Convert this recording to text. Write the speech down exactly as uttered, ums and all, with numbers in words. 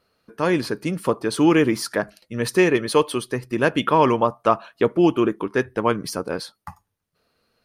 detailset infot ja suuri riske. Investeerimisotsus tehti läbi kaalumata ja puudulikult ette valmistades.